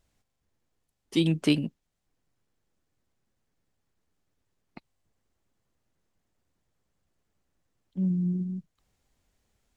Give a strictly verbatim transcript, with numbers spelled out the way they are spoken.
จริงจริงอืม